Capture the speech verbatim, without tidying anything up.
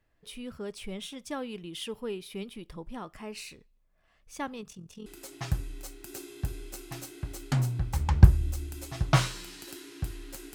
区和全市教育理事会选举投票开始。下面请听。